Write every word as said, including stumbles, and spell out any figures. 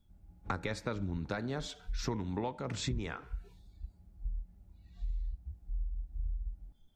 Aquestes muntanyes són un bloc hercinià.